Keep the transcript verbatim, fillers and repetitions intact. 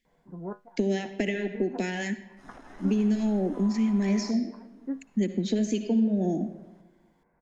toda preocupada, vino, ¿cómo se llama eso? Se puso así como,